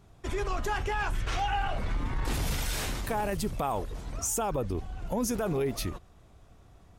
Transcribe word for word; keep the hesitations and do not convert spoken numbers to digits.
Cara de Pau, sábado, onze da noite.